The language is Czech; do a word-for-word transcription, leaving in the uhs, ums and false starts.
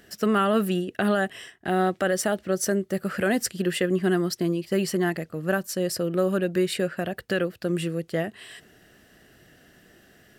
To málo ví, ale padesát procent jako chronických duševních onemocnění, které se nějak jako vrací, jsou dlouhodobějšího charakteru v tom životě.